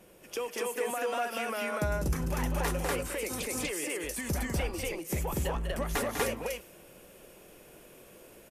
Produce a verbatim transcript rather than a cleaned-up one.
Joking, still my man, man. Wipe on the face, take it serious. Do, do, Jamie, Jamie, take fuck them, brush them, wave.